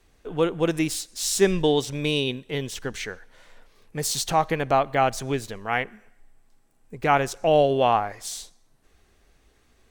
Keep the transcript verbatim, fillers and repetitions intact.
What, what do these symbols mean in Scripture? It's just talking about God's wisdom, right? God is all wise.